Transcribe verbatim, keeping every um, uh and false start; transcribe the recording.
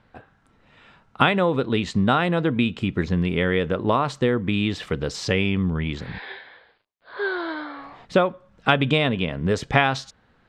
I know of at least nine other beekeepers in the area that lost their bees for the same reason. So I began again this past